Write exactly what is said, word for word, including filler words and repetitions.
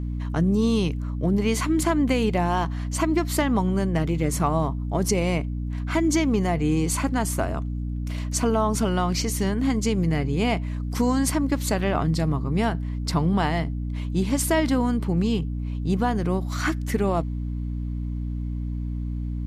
언니, 오늘이 삼삼데이라 삼겹살 먹는 날이라서 어제 한제 미나리 사놨어요. 설렁설렁 씻은 한제 미나리에 구운 삼겹살을 얹어 먹으면 정말 이 햇살 좋은 봄이 입안으로 확 들어와